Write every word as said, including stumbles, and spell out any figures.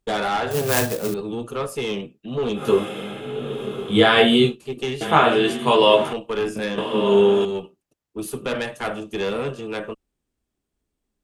Garagens, né, lucram assim muito. E aí, o que que eles fazem? Eles colocam, por exemplo, os supermercados grandes, né?